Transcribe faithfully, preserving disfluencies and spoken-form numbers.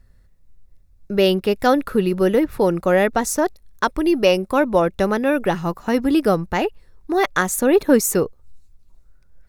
Bank account খুলিবলৈ phone কৰাৰ পাছত আপুনি বেংকৰ বৰ্তমানৰ গ্ৰাহক হয় বুলি গম পাই মই আচৰিত হৈছোঁ।